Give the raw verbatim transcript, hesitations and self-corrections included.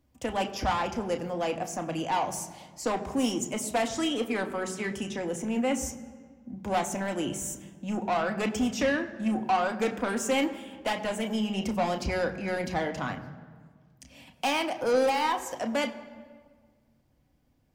to like try to live in the light of somebody else. So please, especially if you're a first year teacher listening to this, bless and release. You are a good teacher. You are a good person. That doesn't mean you need to volunteer your entire time. And last but